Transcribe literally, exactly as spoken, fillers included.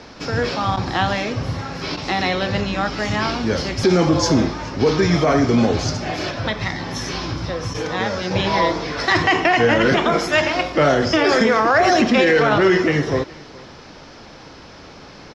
From L A, and I live in New York right now. Yeah. To number two, what do you value the most? My parents, because I haven't been here. Yeah, right? You know what I'm saying? Thanks. Where you really came yeah, from. Really came from.